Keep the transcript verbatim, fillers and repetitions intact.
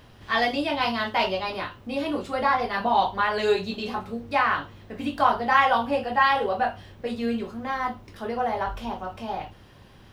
อะไรนี่ยังไงงานแต่งยังไงเนี่ยนี่ให้หนูช่วยได้เลยนะบอกมาเลยยินดีทำทุกอย่างเป็นพิธีกรก็ได้ร้องเพลงก็ได้หรือว่าแบบไปยืนอยู่ข้างหน้าเขาเรียกว่าอะไรรับแขกรับแขก